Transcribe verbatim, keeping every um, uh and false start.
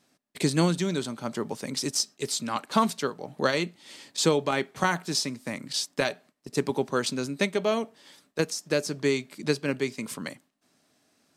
because no one's doing those uncomfortable things. It's it's not comfortable, right? So by practicing things that the typical person doesn't think about, that's that's a big that's been a big thing for me.